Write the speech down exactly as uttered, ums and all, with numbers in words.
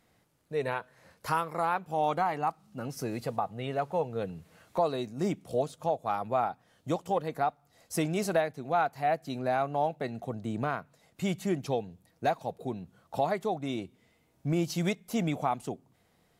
นี่นะทางร้านพอได้รับหนังสือฉบับนี้แล้วก็เงินก็เลยรีบโพสต์ข้อความว่ายกโทษให้ครับสิ่งนี้แสดงถึงว่าแท้จริงแล้วน้องเป็นคนดีมากพี่ชื่นชมและขอบคุณขอให้โชคดีมีชีวิตที่มีความสุข